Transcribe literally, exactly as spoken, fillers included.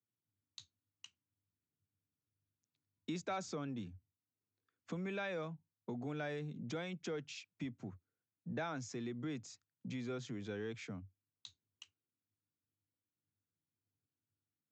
Easter Sunday, Funmilayo Ogunlaye join church people dance celebrate Jesus resurrection.